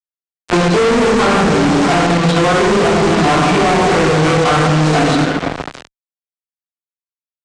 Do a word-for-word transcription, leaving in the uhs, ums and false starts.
Majority of the Montreal Area Farming Center.